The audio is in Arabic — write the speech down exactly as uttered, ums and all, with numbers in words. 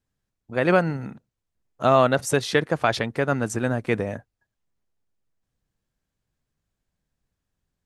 غالبا. اه، نفس الشركة، فعشان كده منزلينها كده يعني.